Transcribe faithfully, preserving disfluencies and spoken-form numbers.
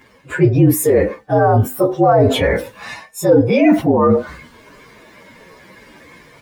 producer um, supply chain. So therefore,